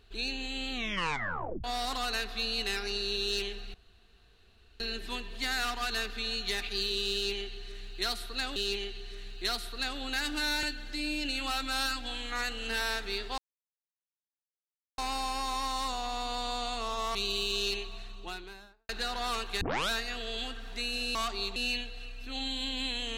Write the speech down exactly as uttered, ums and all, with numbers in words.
إن الأبرار لفي نعيم الفجار لفي جحيم يصلون يصلونها الدين وما هم عنها بغائبين وما أدراك ما يوم الدين ثم